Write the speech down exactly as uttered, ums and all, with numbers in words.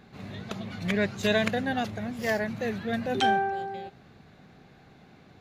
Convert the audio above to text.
మీరు వచ్చారంటే నేను వస్తాను, గ్యారంటీ తెలిసిపోయింటే